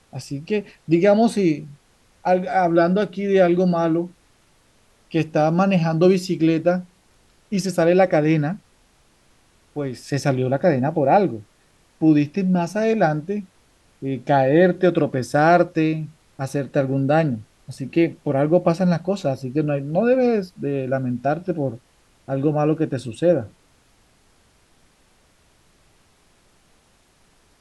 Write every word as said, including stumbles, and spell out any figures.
Así que, digamos, si al- hablando aquí de algo malo, que está manejando bicicleta y se sale la cadena, pues se salió la cadena por algo. Pudiste más adelante eh, caerte o tropezarte, hacerte algún daño. Así que por algo pasan las cosas, así que no, hay- no debes de lamentarte por algo malo que te suceda.